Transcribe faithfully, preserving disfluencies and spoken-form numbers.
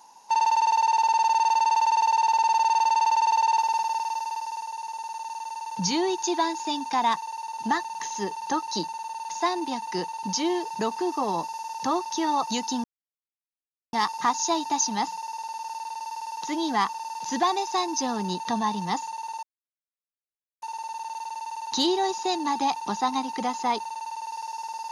じゅういちばん線からマックストキさんびゃくじゅうろくごう東京行きが発車いたします。次は燕三条に停まります。黄色い線までお下がりください。